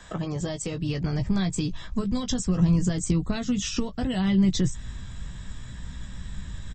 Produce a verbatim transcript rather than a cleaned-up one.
Організації Об'єднаних Націй. Водночас в організації кажуть, що реальний чис